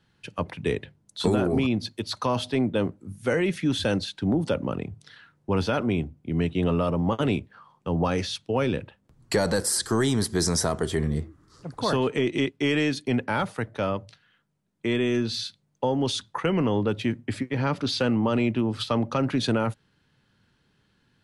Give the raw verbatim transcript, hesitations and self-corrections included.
up to date. So Ooh. That means it's costing them very few cents to move that money. What does that mean? You're making a lot of money. Now, why spoil it? God, that screams business opportunity. Of course. So it, it, it is in Africa, it is almost criminal that you, if you have to send money to some countries in Africa,